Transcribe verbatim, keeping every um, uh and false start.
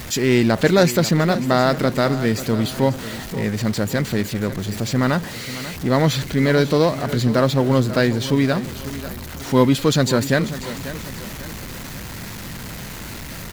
Eh, la perla de esta semana va a tratar de este obispo eh, de San Sebastián, fallecido pues esta semana, y vamos primero de todo a presentaros algunos detalles de su vida. Fue obispo de San Sebastián